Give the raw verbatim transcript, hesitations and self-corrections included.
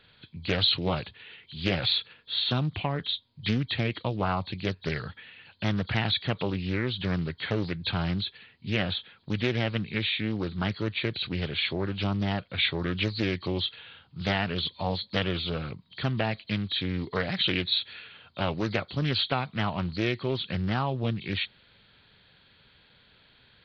guess what? Yes, some parts do take a while to get there. And the past couple of years during the COVID times, yes, we did have an issue with microchips. We had a shortage on that, a shortage of vehicles. That is also, that is uh, come back into, or actually it's, uh, we've got plenty of stock now on vehicles, and now one issue